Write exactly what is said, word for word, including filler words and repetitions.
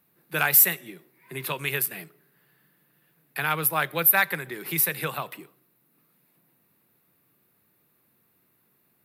that I sent you. And he told me his name. And I was like, what's that gonna do? He said, he'll help you.